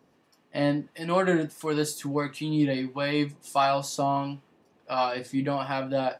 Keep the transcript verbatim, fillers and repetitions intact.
And in order for this to work, you need a WAV file song. Uh, if you don't have that,